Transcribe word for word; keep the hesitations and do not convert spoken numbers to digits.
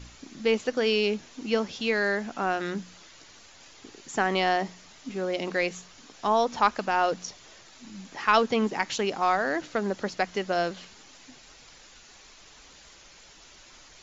basically you'll hear um, Sonia, Julia, and Grace all talk about how things actually are from the perspective of